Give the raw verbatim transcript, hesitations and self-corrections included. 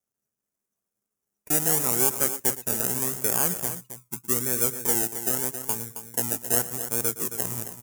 Tiene una boca excepcionalmente ancha y tiene dos proyecciones con, como cuernos sobre sus hombros.